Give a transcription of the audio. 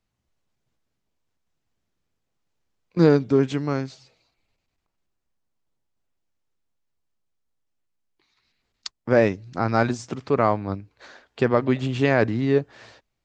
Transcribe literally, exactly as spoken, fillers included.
É, doido demais. Véi, análise estrutural, mano. Que é bagulho de engenharia.